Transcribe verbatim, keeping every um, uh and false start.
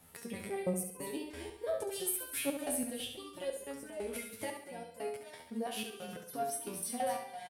których byli. No to wszystko przy okazji też imprez, która już w ten piątek w naszym wrocławskim ciele